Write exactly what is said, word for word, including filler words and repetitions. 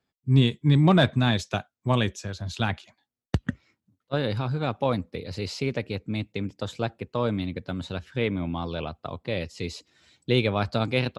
niin, niin monet näistä valitsee sen Slackin. Toi on ihan hyvä pointti, ja siis siitäkin, että miettii, miten tuossa Slack toimii niin tämmöisellä freemium-mallilla, että okei, että siis liikevaihtohan kertoo